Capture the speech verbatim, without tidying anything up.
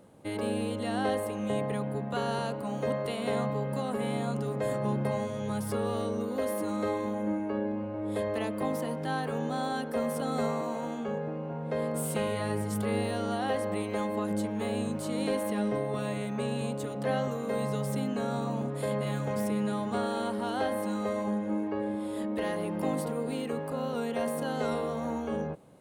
Sem me preocupar com o tempo correndo ou com uma solução pra consertar uma canção. Se as estrelas brilham fortemente, se a lua emite outra luz, ou se não, é um sinal, uma razão pra reconstruir o coração.